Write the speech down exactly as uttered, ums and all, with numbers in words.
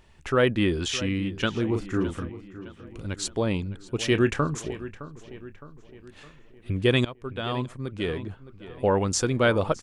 To her ideas, she gently withdrew from me and explained what she had returned for. In getting up or down from the gig, or when sitting by the hut